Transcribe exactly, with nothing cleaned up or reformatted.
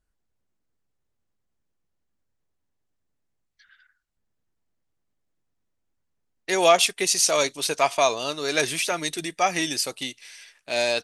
Eu acho que esse sal aí que você tá falando, ele é justamente o de parrilha, só que é,